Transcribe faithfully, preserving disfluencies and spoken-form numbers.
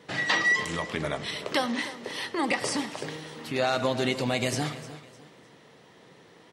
Je vous en prie, madame. Tom, mon garçon. Tu as abandonné ton magasin ?